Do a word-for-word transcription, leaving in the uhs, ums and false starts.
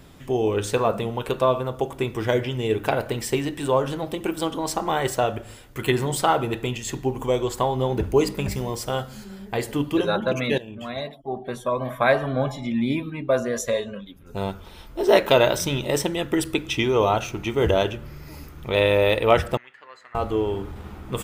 Pô, sei lá, tem uma que eu tava vendo há pouco tempo, Jardineiro. Cara, tem seis episódios e não tem previsão de lançar mais, sabe? Porque eles não sabem, depende se o público vai gostar ou não. Depois pensa em lançar. A estrutura é muito Exatamente. diferente. Não é tipo, o pessoal não faz um monte de livro e baseia a série no livro. Ah. Mas é, cara, assim, essa é a minha perspectiva, eu acho, de verdade. É, eu acho que tá muito relacionado, no